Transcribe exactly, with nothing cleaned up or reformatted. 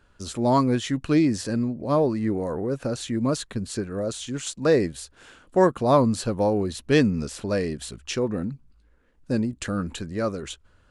As long as you please, and while you are with us, you must consider us your slaves, for clowns have always been the slaves of children." Then he turned to the others.